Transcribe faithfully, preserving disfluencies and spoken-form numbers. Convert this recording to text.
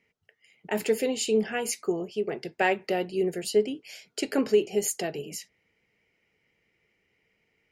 After finishing high school, he went to Baghdad University to complete his studies.